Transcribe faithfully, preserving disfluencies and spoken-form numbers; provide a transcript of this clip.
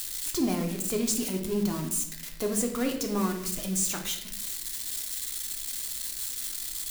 After Mary had finished the opening dance, there was a great demand for instruction.